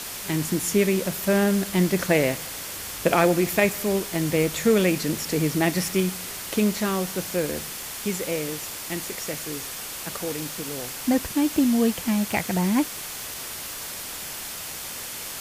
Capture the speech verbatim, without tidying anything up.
and sincerely affirm and declare that I will be faithful and bear true allegiance to His Majesty, King Charles the Third, his heirs and successors, according to law. នៅថ្ងៃទី មួយ ខែកក្កដា